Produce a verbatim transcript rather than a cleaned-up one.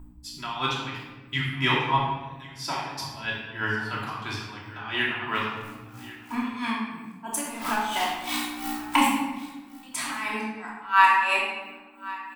knowledge, like you feel confident, you decide it, but your subconscious is like, nah, you're not really. Mm-hmm. That's a good question. I think times where I, I